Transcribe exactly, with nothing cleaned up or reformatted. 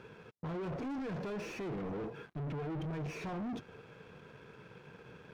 Mae adroddiadau lleol yn dweud mai llond